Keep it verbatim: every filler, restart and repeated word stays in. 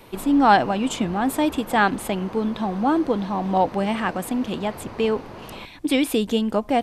之外，位於荃灣西鐵站城畔同灣畔項目會喺下個星期一截標。至於市建局嘅